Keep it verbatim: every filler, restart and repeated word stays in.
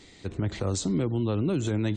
etmek lazım ve bunların da üzerine